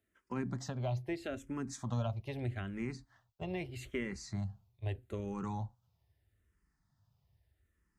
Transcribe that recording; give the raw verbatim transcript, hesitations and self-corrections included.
Ο επεξεργαστής, ας πούμε, της φωτογραφικής μηχανής δεν έχει σχέση με το ρο.